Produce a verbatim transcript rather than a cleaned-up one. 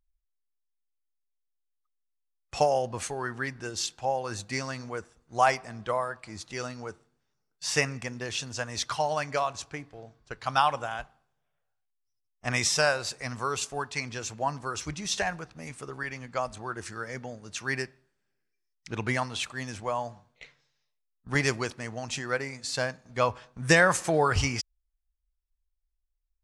Paul, before we read this, Paul is dealing with light and dark. He's dealing with sin conditions, and he's calling God's people to come out of that. And he says in verse fourteen, just one verse, would you stand with me for the reading of God's word if you're able? Let's read it. It'll be on the screen as well. Read it with me, won't you? Ready, set, go. Therefore he